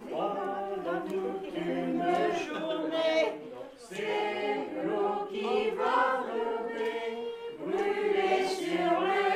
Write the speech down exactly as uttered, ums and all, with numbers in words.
Padamy szumnej, c'est l'eau qui va tomber, brûler sur le